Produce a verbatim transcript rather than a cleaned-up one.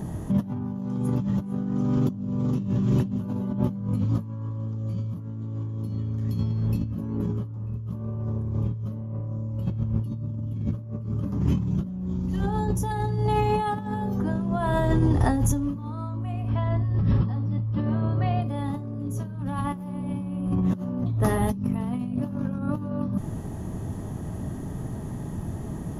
ดวงจันทร์ในยามกลางวันอาจจะมองไม่เห็นอาจจะดูไม่เด่นเท่าไรแต่ใครก็รู้